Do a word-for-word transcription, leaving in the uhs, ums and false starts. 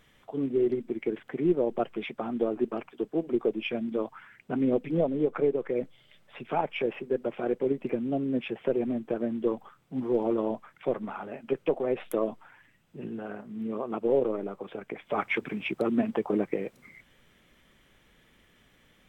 alcuni dei libri che scrivo, partecipando al dibattito pubblico, dicendo la mia opinione. Io credo che si faccia e si debba fare politica non necessariamente avendo un ruolo formale. Detto questo, il mio lavoro è la cosa che faccio principalmente, quella che